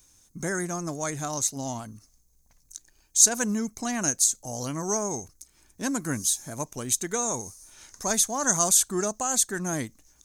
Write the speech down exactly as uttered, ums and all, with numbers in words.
buried on the White House lawn. Seven new planets, all in a row. Immigrants have a place to go. Price Waterhouse screwed up Oscar night.